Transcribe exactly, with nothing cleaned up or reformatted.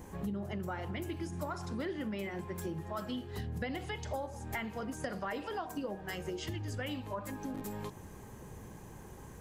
you know, environment, because cost will remain as the king. For the benefit of and for the survival of the organization, it is very important to